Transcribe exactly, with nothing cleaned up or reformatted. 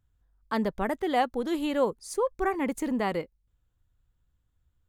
அந்த படத்துல புது ஹீரோ சூப்பரா நடிச்சிருந்தாரு.